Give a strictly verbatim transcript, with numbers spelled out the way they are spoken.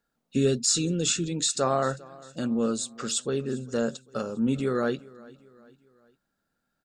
He had seen the shooting star and was persuaded that a meteorite